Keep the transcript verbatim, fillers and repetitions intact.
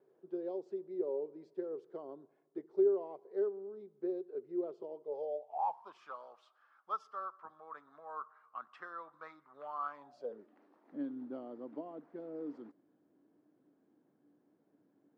to the L C B O, these tariffs come to clear off every bit of U S alcohol off the shelves. Let's start promoting more Ontario-made wines and, and uh, the vodkas and